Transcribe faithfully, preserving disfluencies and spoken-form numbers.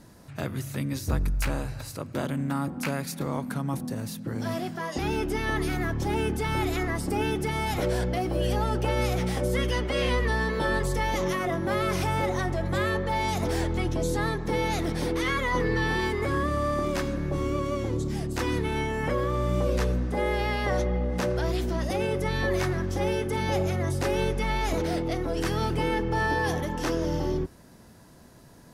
Everything is like a test, I better not text or I'll come off desperate. But if I lay down and I play dead and I stay dead, baby you'll get sick of being the monster out of my head, under my bed, thinking something out of my nightmares, standing right there. But if I lay down and I play dead and I stay dead, then will you get bored of killing?